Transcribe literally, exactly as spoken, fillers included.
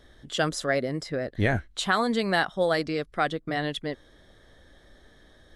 jumps right into it. Yeah. Challenging that whole idea of project management.